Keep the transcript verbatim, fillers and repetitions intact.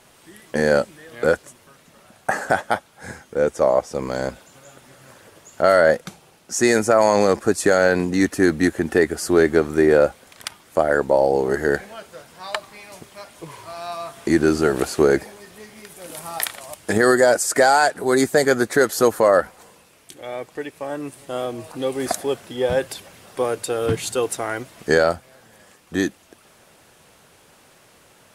Yeah, that's that's awesome, man. Alright, seeing as how I'm going to put you on YouTube, you can take a swig of the uh, Fireball over here. You deserve a swig. And here we got Scott. What do you think of the trip so far? Uh, pretty fun. Um, nobody's flipped yet, but uh, there's still time. Yeah. Did